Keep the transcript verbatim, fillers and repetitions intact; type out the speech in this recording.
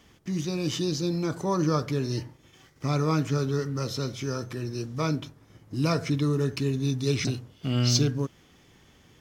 دوزن شیزن نکار جا کردی پروان شد بسط جا کردی بند لک دورا کردی دیشی سپر